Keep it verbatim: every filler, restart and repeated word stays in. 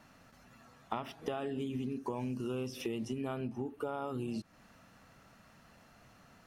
After leaving Congress, Ferdinand Brucker resumed